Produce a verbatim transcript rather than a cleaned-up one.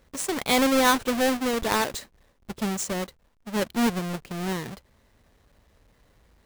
There's some enemy after her, no doubt, the king said, without even looking round.